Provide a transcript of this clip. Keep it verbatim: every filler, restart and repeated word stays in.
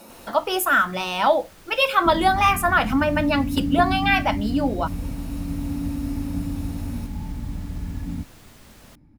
ก็ปีสามแล้วไม่ได้ทำมาเรื่องแรกซะหน่อยทำไมมันยังผิดเรื่องง่ายๆแบบนี้อยู่อ่ะ